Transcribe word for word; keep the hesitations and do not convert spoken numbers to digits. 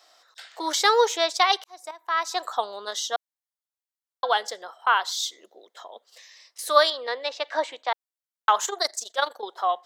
古生物学家一开始在发现恐龙的时候，完整的化石骨头，所以呢，那些科学家少数的几根骨头